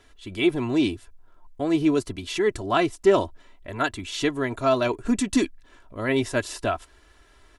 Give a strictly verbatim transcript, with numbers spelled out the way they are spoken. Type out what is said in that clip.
She gave him leave, only he was to be sure to lie still, and not to shiver and call out "hoot toot toot," or any such stuff.